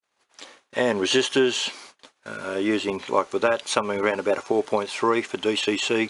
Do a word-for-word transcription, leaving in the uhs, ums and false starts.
and resistors, uh, using like for that something around about a four point three for D C C,